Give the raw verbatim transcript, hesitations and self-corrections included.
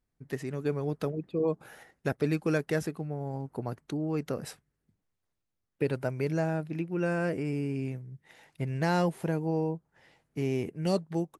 sino que me gusta mucho las películas que hace como, como actúa y todo eso. Pero también la película eh, en Náufrago, eh, Notebook,